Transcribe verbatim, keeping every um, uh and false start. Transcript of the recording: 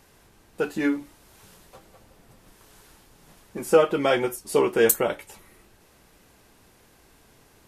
that you insert the magnets so that they attract.